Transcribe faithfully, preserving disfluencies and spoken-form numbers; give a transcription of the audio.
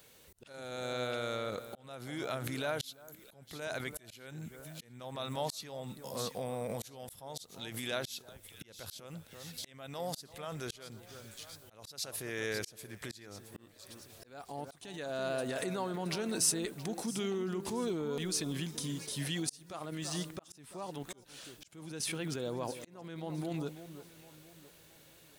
Euh, on a vu un village complet avec des jeunes. Et normalement, si on, on, on joue en France, les villages, il n'y a personne. Et maintenant, c'est plein de jeunes. Alors ça, ça fait, ça fait du plaisir. Eh ben, en tout cas, il y a, y a énormément de jeunes. C'est beaucoup de locaux. Euh, Rio, c'est une ville qui, qui vit aussi par la musique, par ses foires. Donc, euh, je peux vous assurer que vous allez avoir énormément de monde